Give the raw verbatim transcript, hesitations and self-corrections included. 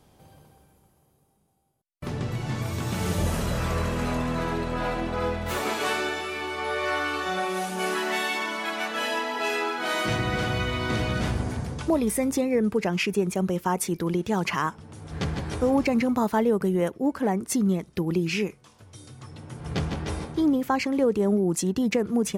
莫里森兼任部长事件将被发起独立调查。俄乌战争爆发六个月，乌克兰纪念独立日。印尼发生 六点五 级地震，目前